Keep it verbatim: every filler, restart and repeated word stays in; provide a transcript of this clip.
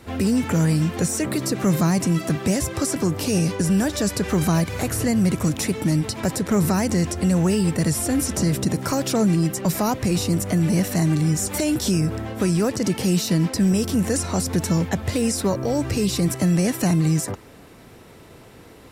Being Growing, the secret to providing the best possible care is not just to provide excellent medical treatment, but to provide it in a way that is sensitive to the cultural needs of our patients and their families. Thank you for your dedication to making this hospital a place where all patients and their families